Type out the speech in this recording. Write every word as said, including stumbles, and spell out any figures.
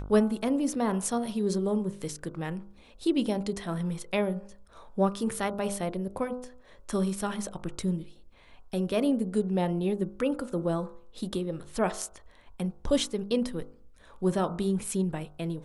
When the envious man saw that he was alone with this good man, he began to tell him his errand, walking side by side in the court, till he saw his opportunity, and getting the good man near the brink of the well, he gave him a thrust, and pushed him into it, without being seen by anyone.